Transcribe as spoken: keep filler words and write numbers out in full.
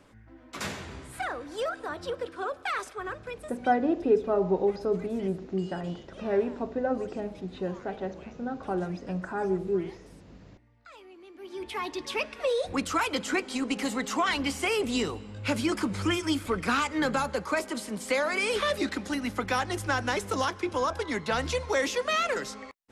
So, you thought you could pull a fast one on Princess... The Friday paper will also be redesigned to carry popular weekend features such as personal columns and car reviews. I remember you tried to trick me. We tried to trick you because we're trying to save you. Have you completely forgotten about the Crest of Sincerity? Have you completely forgotten it's not nice to lock people up in your dungeon? Where's your manners?